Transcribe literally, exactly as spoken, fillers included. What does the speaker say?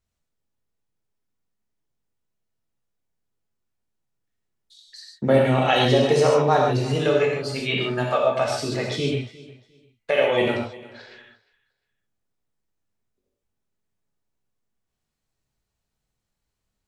Bueno, ahí ya empezamos mal. No sé si logré conseguir una papa pastusa aquí, pero bueno.